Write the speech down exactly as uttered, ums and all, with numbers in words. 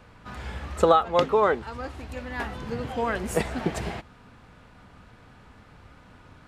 It's a lot more corn. I must be giving out little corns.